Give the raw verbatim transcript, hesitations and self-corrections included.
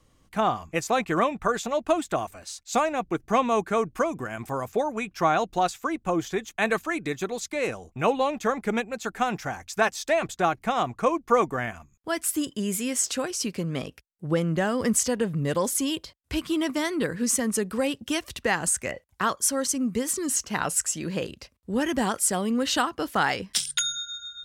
Com. It's like your own personal post office. Sign up with promo code PROGRAM for a four-week trial plus free postage and a free digital scale. No long-term commitments or contracts. That's Stamps dot com, code PROGRAM. What's the easiest choice you can make? Window instead of middle seat? Picking a vendor who sends a great gift basket? Outsourcing business tasks you hate? What about selling with Shopify?